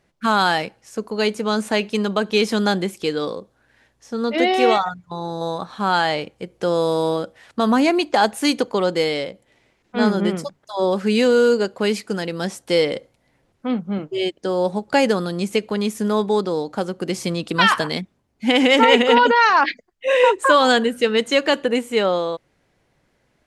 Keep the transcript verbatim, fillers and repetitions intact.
はい。そこが一番最近のバケーションなんですけど、その時は、あええの、はい。えっと、まあ、マイアミって暑いところで、ー、うなので、ちょんうん。っと冬が恋しくなりまして、うんうん。えっと、北海道のニセコにスノーボードを家族でしに行きましたあ、ね。最高だ。そうなんですよ。めっちゃ良かったですよ。